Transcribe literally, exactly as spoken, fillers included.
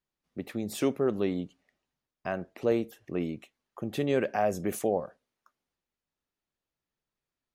between Super League and Plate League continued as before.